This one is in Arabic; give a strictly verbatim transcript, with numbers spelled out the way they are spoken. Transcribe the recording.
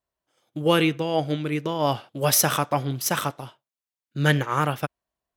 ورضاهم رضاه وسخطهم سخطه. من عرف